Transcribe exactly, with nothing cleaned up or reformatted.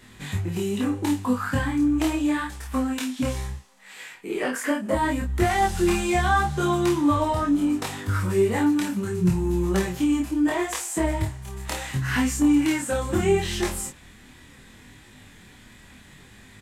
Вірю у кохання я твоє, як згадаю теплі я долоні, хвилями в минуле віднесе, хай сніги залишаться.